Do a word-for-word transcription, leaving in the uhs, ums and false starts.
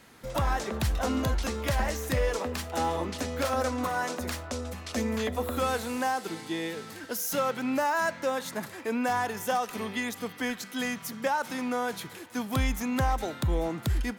Палик, она такая стерва, а он такой романтик. Ты не похожа на других, особенно точно. Я нарезал круги, чтоб впечатлить тебя той ночью. Ты выйди на балкон и